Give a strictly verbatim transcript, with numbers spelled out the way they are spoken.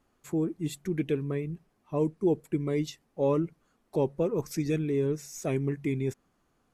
Therefore, is to determine how to optimize all copper-oxygen layers simultaneously.